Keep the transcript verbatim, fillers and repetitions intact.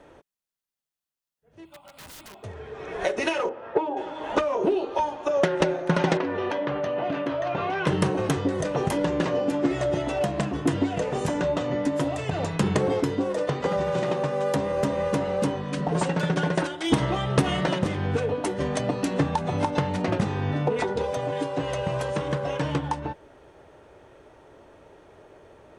El dinero. Un, dos, un, dos, tres.